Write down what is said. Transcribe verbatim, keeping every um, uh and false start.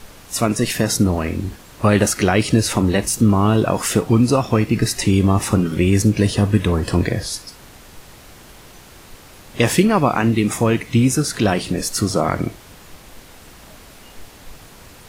zwanzig Vers neun, weil das Gleichnis vom letzten Mal auch für unser heutiges Thema von wesentlicher Bedeutung ist. Er fing aber an, dem Volk dieses Gleichnis zu sagen.